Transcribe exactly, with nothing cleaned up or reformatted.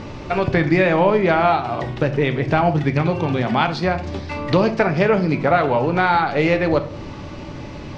El día de hoy ya este, estábamos platicando con doña Marcia, dos extranjeros en Nicaragua, una ella es de Guatemala.